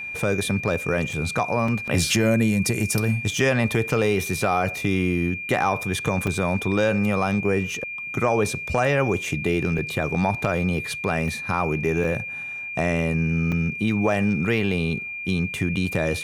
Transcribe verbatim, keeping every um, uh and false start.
Ferguson played for Rangers in Scotland. His journey into Italy. His journey into Italy, his desire to get out of his comfort zone, to learn a new language, grow as a player, which he did under Thiago Motta, and he explains how he did it. And he went really into details